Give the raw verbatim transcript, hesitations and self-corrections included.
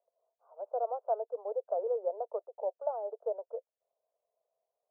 அவசரமா சமைக்கும் போது கையில எண்ணெய் கொட்டி கொப்பளம் ஆயிடுச்சு எனக்கு.